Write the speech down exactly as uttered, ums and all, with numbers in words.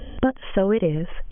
But so it is.